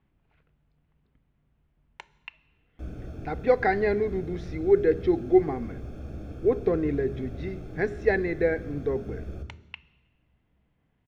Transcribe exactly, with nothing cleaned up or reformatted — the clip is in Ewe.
Tapioka nye nuɖuɖu si woɖe tso goma me. Wotɔnɛ le dzo dzi hesianɛ ɖe ŋdɔgbe.